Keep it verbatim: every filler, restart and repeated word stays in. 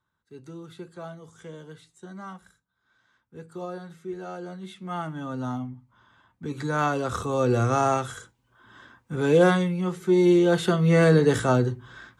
תדעו שכאן הוא חרש צנח, וכל הנפילה לא נשמע מעולם, בגלל החול הרך. ויין יופיע שם ילד אחד,